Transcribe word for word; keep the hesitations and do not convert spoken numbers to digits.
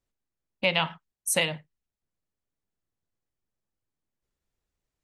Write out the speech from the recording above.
Que no, cero.